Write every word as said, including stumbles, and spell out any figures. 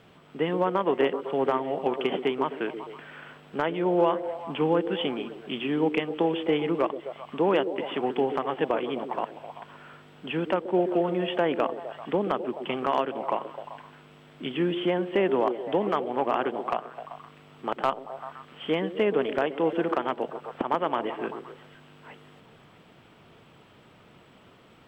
電話などで相談をお受けしています。内容は上越市に移住を検討しているが、どうやって仕事を探せばいいのか、住宅を購入したいがどんな物件があるのか、移住支援制度はどんなものがあるのか、また支援制度に該当するかなど様々です。